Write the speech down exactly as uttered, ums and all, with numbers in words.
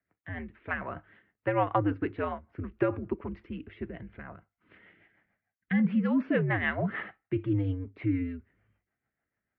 and flour. There are others which are sort of double the quantity of sugar and flour. And he's also now beginning to